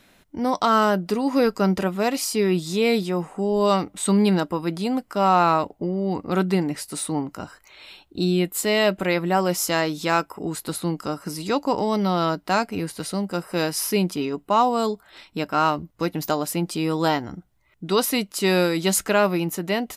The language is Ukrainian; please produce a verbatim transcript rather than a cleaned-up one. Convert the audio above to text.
Ну, а другою контроверсією є його сумнівна поведінка у родинних стосунках. І це проявлялося як у стосунках з Йоко Оно, так і у стосунках з Синтією Пауелл, яка потім стала Синтією Леннон. Досить яскравий інцидент